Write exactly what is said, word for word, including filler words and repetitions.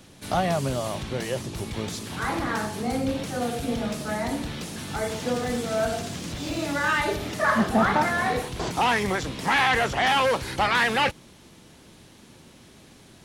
I am a very ethical person. I have many Filipino friends. Our children grew up eating rice. White rice. I'm as bad as hell, and I'm not